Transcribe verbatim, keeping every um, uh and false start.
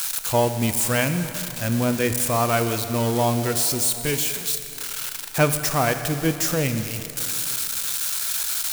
called me friend, and when they thought I was no longer suspicious, have tried to betray me.